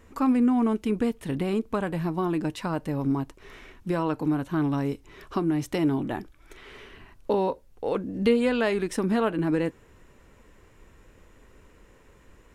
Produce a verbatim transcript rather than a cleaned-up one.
Kan vi nå någonting bättre? Det är inte bara det här vanliga tjatet om att vi alla kommer att handla i, hamna i stenåldern. Och, och det gäller ju liksom hela den här berättelsen.